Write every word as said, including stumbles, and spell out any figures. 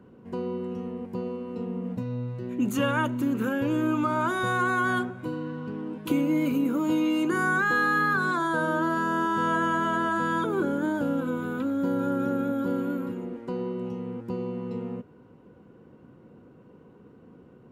जात धर्म केही होइन